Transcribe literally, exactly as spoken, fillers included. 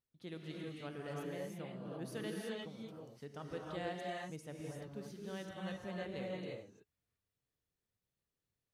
Quel objet culturel de la semaine dans Le Seul Avis qui compte. C'est un podcast, mais ça pourrait tout aussi bien être un appel à l'aide.